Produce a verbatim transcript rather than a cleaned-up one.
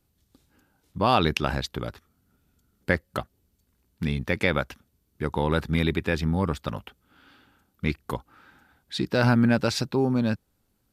Vaalit lähestyvät. Pekka. Niin tekevät. Joko olet mielipiteesi muodostanut? Mikko. Sitähän minä tässä tuumin, että